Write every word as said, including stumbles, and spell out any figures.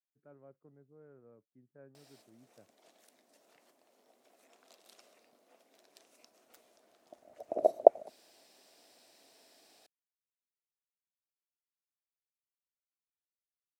¿Qué tal vas con eso de los quince años de tu hija?